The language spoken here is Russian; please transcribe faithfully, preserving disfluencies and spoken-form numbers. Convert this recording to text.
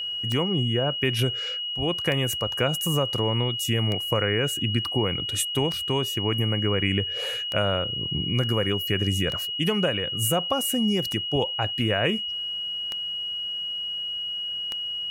Идем, и я, опять же, под конец подкаста затрону тему эф эр эс и биткоина, то есть то, что сегодня наговорили, э, наговорил Федрезерв. Идем далее. Запасы нефти по эй пи ай